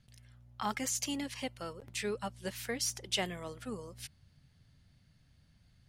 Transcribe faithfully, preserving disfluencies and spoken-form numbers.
Augustine of Hippo drew up the first general rule